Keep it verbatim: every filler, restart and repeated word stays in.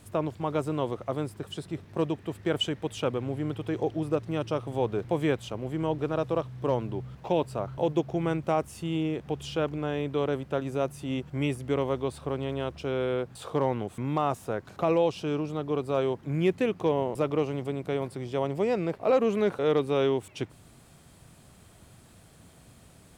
stanów magazynowych, a więc tych wszystkich produktów pierwszej potrzeby. Mówimy tutaj o uzdatniaczach wody, powietrza, mówimy o generatorach prądu, kocach, o dokumentacji potrzebnej do rewitalizacji miejsc zbiorowego schronienia czy schronów, masek, kaloszy różnego rodzaju, nie tylko zagrożeń wynikających z działań wojennych, ale różnych rodzajów czy